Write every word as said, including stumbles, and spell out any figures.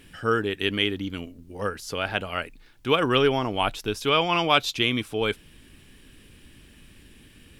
heard it, it made it even worse. So I had to, all right, do I really want to watch this? Do I want to watch Jamie Foy